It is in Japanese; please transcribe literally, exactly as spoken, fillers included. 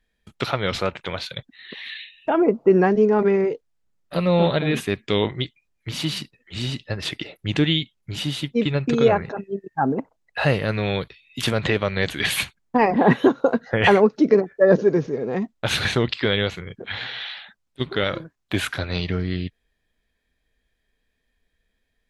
ずっと亀を育ててましたね。ガメって何ガメあの、あれです。だったんですか？えっと、み、ミシシ、ミシシ、何でしたっけ緑、ミシシッピなんとかピガメ。赤ミニガメ。はい、あの、一番定番のやつです。はいはい。はあの、い。大きくなったやつですよね。あ、そうです。大きくなりますね。とかですかね、いろいろ。